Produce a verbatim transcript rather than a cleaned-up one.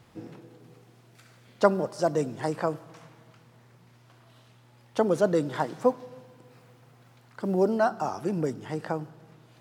trong một gia đình hay không? Trong một gia đình hạnh phúc, có muốn nó ở với mình hay không?